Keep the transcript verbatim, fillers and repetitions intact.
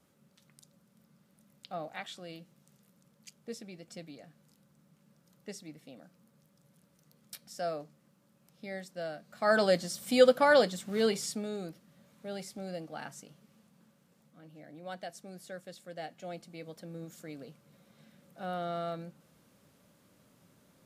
Oh, actually, this would be the tibia. This would be the femur. So here's the cartilage. Just feel the cartilage. It's really smooth, really smooth and glassy on here. And you want that smooth surface for that joint to be able to move freely. Um,